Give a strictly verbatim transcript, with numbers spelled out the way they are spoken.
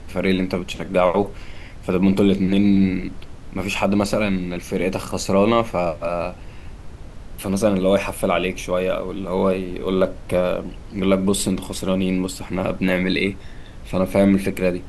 الفريق اللي انت بتشجعه، فتبقوا انتوا الاتنين مفيش حد مثلا فرقتك خسرانة، ف فمثلا اللي هو يحفل عليك شوية، او اللي هو يقول لك يقول لك بص انتوا خسرانين، بص احنا بنعمل ايه. فانا فاهم الفكرة دي.